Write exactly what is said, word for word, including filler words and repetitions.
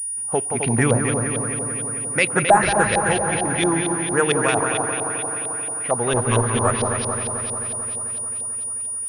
Hope you can do it. Make the best of it. Hope you can do really well. Trouble is, most of us